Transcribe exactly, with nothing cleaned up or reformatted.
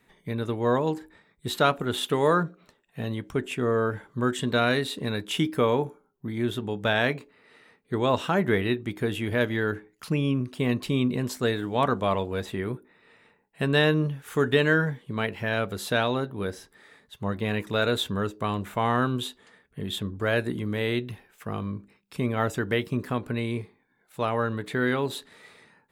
into the world. You stop at a store and you put your merchandise in a Chico reusable bag. You're well hydrated because you have your clean canteen insulated water bottle with you. And then for dinner, you might have a salad with some organic lettuce from Earthbound Farms, maybe some bread that you made from King Arthur Baking Company flour and materials.